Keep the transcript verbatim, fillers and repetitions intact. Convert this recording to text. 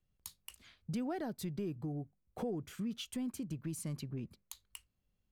The weather today go cold reach twenty degrees centigrade.